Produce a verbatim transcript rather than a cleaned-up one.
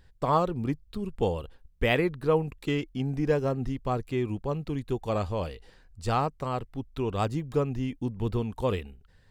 তাঁর মৃত্যুর পর প্যারেড গ্রাউন্ডকে ইন্দিরা গান্ধী পার্কে রূপান্তরিত করা হয়, যা তাঁর পুত্র রাজীব গান্ধী উদ্বোধন করেন।